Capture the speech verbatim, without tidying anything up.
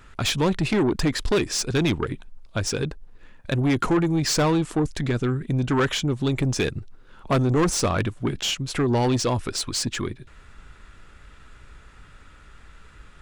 "I should like to hear what takes place, at any rate," I said, and we accordingly sallied forth together in the direction of Lincoln's Inn, on the north side of which Mister Lawley's office was situated.